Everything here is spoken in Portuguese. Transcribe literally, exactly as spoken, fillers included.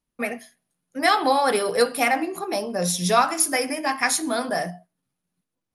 Meu amor, eu, eu quero a minha encomenda. Joga isso daí dentro da caixa e manda.